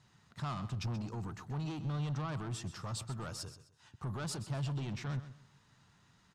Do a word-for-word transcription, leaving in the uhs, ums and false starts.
Come to join the over twenty-eight million drivers who trust Progressive. Progressive Casualty Insurance